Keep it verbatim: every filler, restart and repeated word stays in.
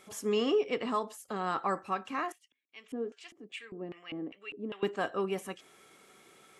helps me. It helps uh, our podcast. And so it's just a true win-win. We, you know, with the, oh, yes, I can